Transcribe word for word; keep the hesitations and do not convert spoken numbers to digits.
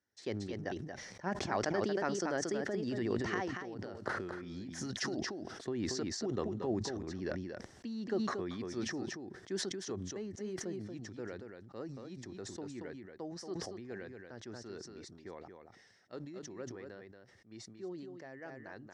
鲜明的。他挑战的地方是呢，这份遗嘱有太多的可疑之处，所以是不能够成立的。第一个可疑之处就是准备这份遗嘱的人和遗嘱的受益人都是同一个人，那就是 Miss Teo 了。而女主认为呢 ，Miss Teo 应该让男